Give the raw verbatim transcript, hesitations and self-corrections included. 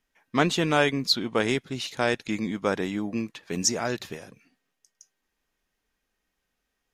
Manche neigen zu Überheblichkeit gegenüber der Jugend, wenn sie alt werden.